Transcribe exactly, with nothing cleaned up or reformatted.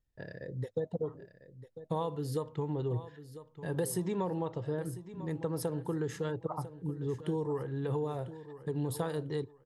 الدكاترة. اه بالظبط هم دول. آه، بس دي مرمطة، فاهم ان انت مثلا كل شوية تروح للدكتور اللي هو المساعد